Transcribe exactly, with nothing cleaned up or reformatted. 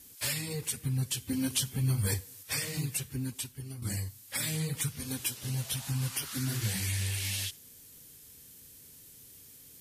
Hey, tripping, a tripping, a tripping away. Hey, tripping, a tripping away. Hey, tripping, a tripping, a tripping, a tripping away.